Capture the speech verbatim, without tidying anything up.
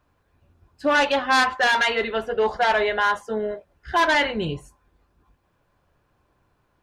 تو اگه حرف در نیاری واسه دخترای معصوم خبری نیست.